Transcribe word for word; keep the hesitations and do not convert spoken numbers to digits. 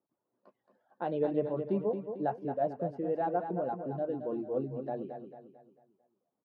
A nivel deportivo, la ciudad es considerada como la cuna del voleibol en Italia.